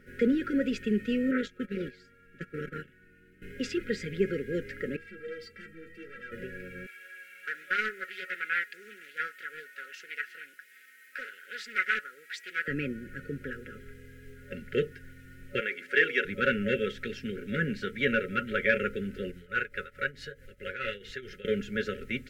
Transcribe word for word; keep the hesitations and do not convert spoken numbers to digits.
tenia com a distintiu un escut llis, de color d'or, i sempre s'havia adorgut que no hi figurés cap motiu heràldic. En vau havia demanat una i altra volta al sobirà franc, que es negava obstinadament a complaure'l. Amb tot, quan a Guifré li arribaren noves que els normands havien armat la guerra contra el monarca de França, a plegar els seus barons més ardits,